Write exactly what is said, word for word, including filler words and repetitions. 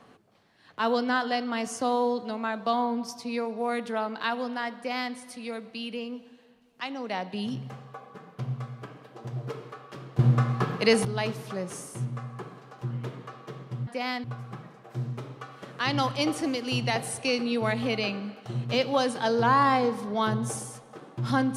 I will not lend my soul nor my bones to your war drum. I will not dance to your beating. I know that beat. It is lifeless. Dan, I know intimately that skin you are hitting. It was alive once, hunted.